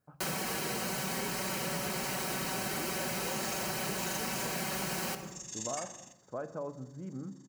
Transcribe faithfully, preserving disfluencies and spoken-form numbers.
Du warst zweitausendsieben